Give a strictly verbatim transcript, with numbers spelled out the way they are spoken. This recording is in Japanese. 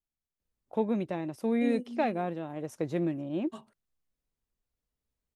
漕ぐみたいな、そういう機械があるじゃないですか、ジムに。あ、